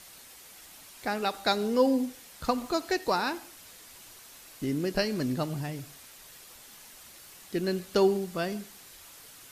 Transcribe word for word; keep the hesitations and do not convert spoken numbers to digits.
Càng đọc càng ngu, không có kết quả, chị mới thấy mình không hay. Cho nên tu phải